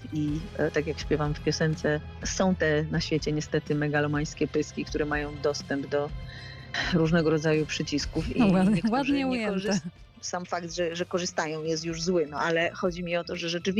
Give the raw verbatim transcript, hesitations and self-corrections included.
i tak jak śpiewam w piosence, są te na świecie niestety megalomańskie pyski, które mają dostęp do różnego rodzaju przycisków i no, ładnie, ładnie nie korzyst... Sam fakt, że, że korzystają jest już zły, no ale chodzi mi o to, że rzeczywiście